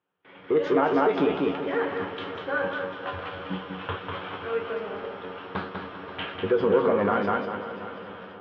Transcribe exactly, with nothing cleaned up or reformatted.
It's not sticky. Yeah, it's not. No, it doesn't work. It doesn't work on the nine nine.